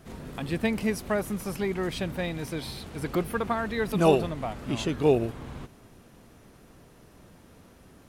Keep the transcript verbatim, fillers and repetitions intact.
And do you think his presence as leader of Sinn Féin, is it is it good for the party, or is it no, holding him back? No, he should go.